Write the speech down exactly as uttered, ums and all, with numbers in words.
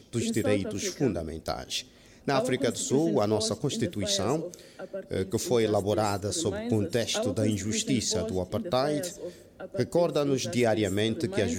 dos direitos fundamentais. Na África do Sul, a nossa Constituição, que foi elaborada sob o contexto da injustiça do apartheid, recorda-nos diariamente que a